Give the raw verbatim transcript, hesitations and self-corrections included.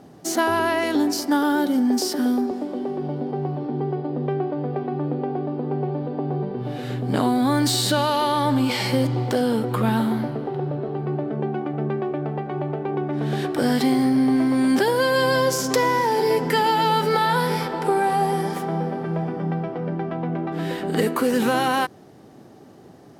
Silence not in sound. No one saw me hit the ground, but in the static of my breath, liquid vibe.